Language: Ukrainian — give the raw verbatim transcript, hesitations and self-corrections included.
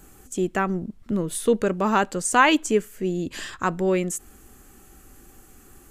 і там, ну, супер багато сайтів, і, або інстаграм,